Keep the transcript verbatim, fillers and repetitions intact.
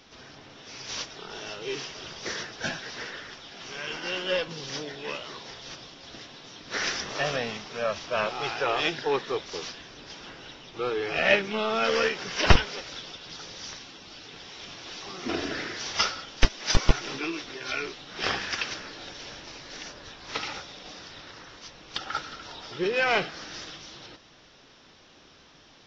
Eméljünk le aztán, mit a otthopot. Egy majd vagy számot. Figyelj!